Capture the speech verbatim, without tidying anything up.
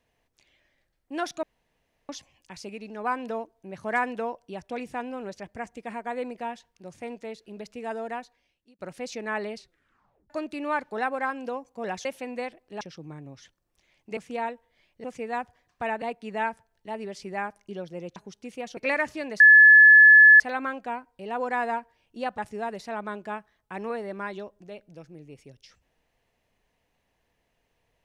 Nos comprometemos a seguir innovando, mejorando y actualizando nuestras prácticas académicas, docentes, investigadoras y profesionales, a continuar colaborando con las defender los derechos humanos, de social, la sociedad para la equidad, la diversidad y los derechos. La justicia, declaración de Salamanca, elaborada y a la ciudad de Salamanca a nueve de mayo de dos mil dieciocho.